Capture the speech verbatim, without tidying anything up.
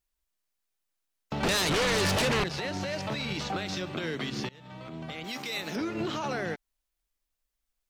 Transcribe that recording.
Now here is Kenner's S S B Smash Up Derby set, and you can hoot and holler.